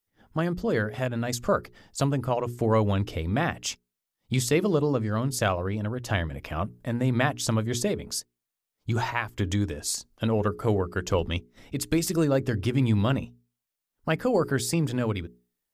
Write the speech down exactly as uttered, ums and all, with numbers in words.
My employer had a nice perk, something called a four oh one K match. You save a little of your own salary in a retirement account, and they match some of your savings. You have to do this, an older coworker told me. It's basically like they're giving you money. My coworker seemed to know what he was